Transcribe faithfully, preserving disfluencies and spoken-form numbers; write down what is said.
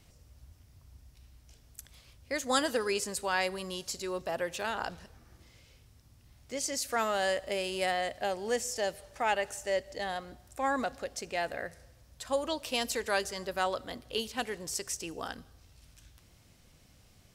Here's one of the reasons why we need to do a better job. This is from a, a, a list of products that um, pharma put together. Total cancer drugs in development, eight hundred sixty-one.